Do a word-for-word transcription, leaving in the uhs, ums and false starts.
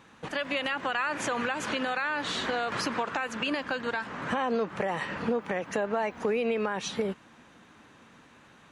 Trebuie neapărat să umblați prin oraș, suportați bine căldura? Ha, nu prea, nu prea, că vai cu inima și...